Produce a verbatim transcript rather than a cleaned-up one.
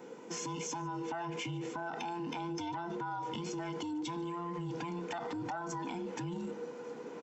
six seven five three four and ended on top is like in January twenty thousand three.